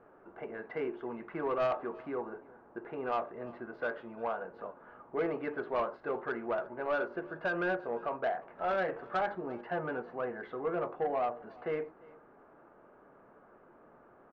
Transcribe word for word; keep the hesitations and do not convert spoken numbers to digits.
the, paint, the tape, so when you peel it off, you'll peel the, the paint off into the section you wanted. So we're going to get this while it's still pretty wet. We're going to let it sit for ten minutes and we'll come back. Alright, it's approximately ten minutes later, so we're going to pull off this tape.